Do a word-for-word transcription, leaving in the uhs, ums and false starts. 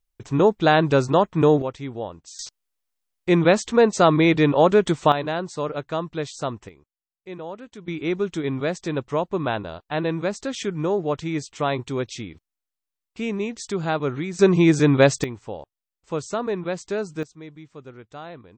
with no plan does not know what he wants. Investments are made in order to finance or accomplish something. In order to be able to invest in a proper manner, an investor should know what he is trying to achieve. He needs to have a reason he is investing for. For some investors, this may be for the retirement,